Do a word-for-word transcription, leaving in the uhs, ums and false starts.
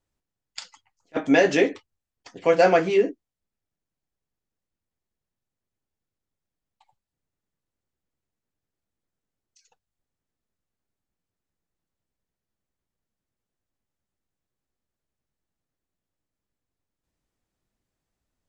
Ich habe Magic. Ich bräuchte einmal Heal.